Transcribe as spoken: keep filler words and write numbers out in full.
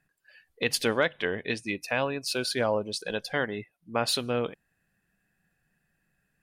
Its director is the Italian sociologist and attorney Massimo Imbrigliati.